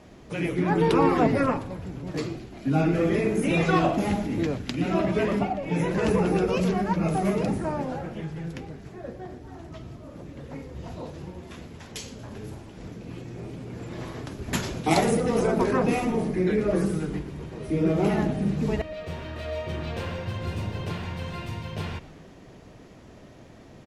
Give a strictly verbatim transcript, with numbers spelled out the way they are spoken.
La violencia es una parte, la violencia es razones. A eso nos enfrentamos, queridos ciudadanos.